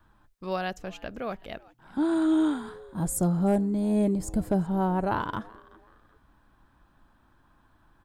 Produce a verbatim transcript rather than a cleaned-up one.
Vårat första bråket. Alltså hörni, ni ska få höra.